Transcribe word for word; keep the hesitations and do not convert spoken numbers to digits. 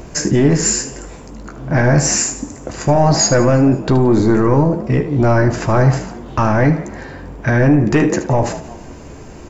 is S four seven two zero eight nine five I and date of